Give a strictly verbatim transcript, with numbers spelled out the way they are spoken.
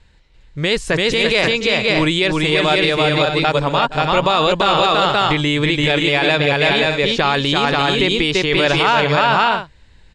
में सच्चे गै कुरियर सेवा दे गुणवत्ता थमां प्रभावित हां। डिलीवरी करने आह्ला व्यक्ति शालीन ते पेशेवर हा।